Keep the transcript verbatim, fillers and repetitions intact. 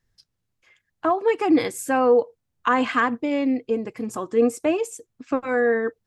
Oh my goodness. So I had been in the consulting space for